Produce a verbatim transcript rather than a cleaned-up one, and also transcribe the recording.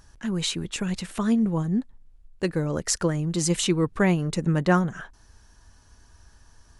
"I wish you would try to find one," the girl exclaimed as if she were praying to the Madonna.